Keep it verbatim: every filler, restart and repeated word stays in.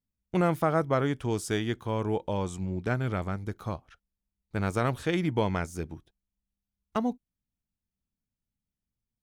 اونم فقط برای توسعه کار و آزمودن روند کار. به نظرم خیلی بامزه بود. اما